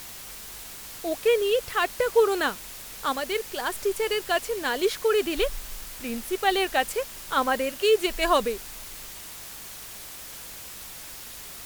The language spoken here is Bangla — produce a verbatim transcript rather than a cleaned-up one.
ওকে নিয়ে ঠাট্টা কোরো না। আমাদের ক্লাস টিচারের কাছে নালিশ করে দিলে প্রিন্সিপালের কাছে আমাদেরকেই যেতে হবে।